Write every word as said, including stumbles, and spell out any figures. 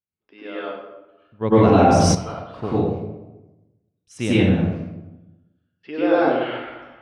The uh, Roca Labs. Cool. C N N. See you then.